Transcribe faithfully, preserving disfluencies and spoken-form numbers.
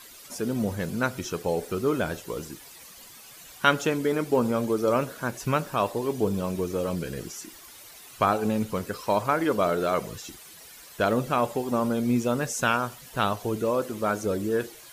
مسئله مهم نتیشه پا افتاده و لجبازی. همچنین بین بنیانگذاران حتما توافق بنیانگذاران بنویسید. فرق نمی‌کنه که خواهر یا برادر باشید. در اون توافق نامه میزان سهم، تعهدات، وظایف